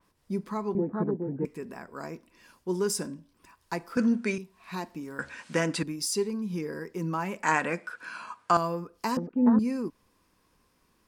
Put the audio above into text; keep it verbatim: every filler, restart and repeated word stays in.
You probably could have predicted that, right? Well, listen, I couldn't be happier than to be sitting here in my attic uh, asking you